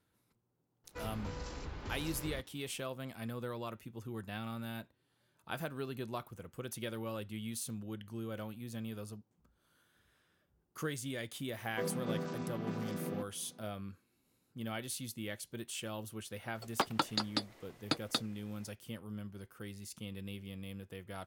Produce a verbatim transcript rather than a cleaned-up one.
Um, I use the IKEA shelving. I know there are a lot of people who are down on that. I've had really good luck with it. I put it together well. I do use some wood glue. I don't use any of those crazy IKEA hacks where, like, I double reinforce. Um, you know, I just use the Expedit shelves, which they have discontinued, but they've got some new ones. I can't remember the crazy Scandinavian name that they've got